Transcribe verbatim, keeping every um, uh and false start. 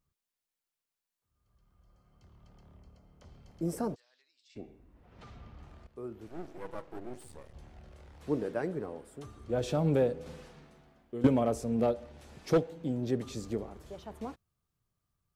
İnsan değerleri için öldürür ya da ölürse bu neden günah olsun? Yaşam ve ölüm arasında çok ince bir çizgi vardır. Yaşatmak